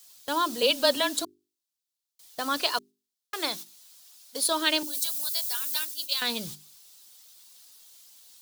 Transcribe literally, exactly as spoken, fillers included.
तव्हां ब्लेड बदलण छो तव्हांखे न ॾिसो हाणे मुंहिंजे मुंहं ते दाण दाण थी विया आहिनि।